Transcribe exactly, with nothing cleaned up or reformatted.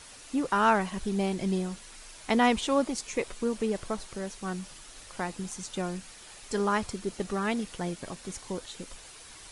"You are a happy man, Emile, and I am sure this trip will be a prosperous one," cried Missus Joe, delighted with the briny flavour of this courtship.